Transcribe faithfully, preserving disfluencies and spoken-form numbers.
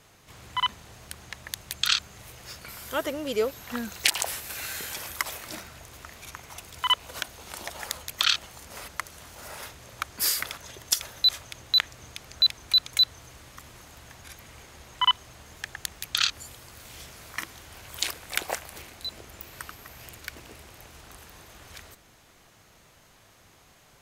Nó tính video. Ừ.